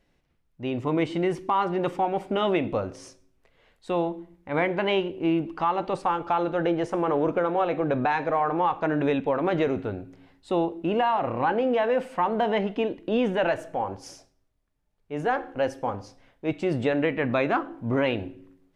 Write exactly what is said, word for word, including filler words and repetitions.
the information is passed in the form of nerve impulse. So వెంటనే ఈ కాళ్ళతో సా కాళ్ళతో ఏం చేస్తాం, మనం ఉరకడమో లేకుంటే బ్యాక్ రావడమో అక్కడ నుండి వెళ్ళిపోవడమో జరుగుతుంది. సో ఇలా running away from the vehicle is the response is the response which is generated by the brain.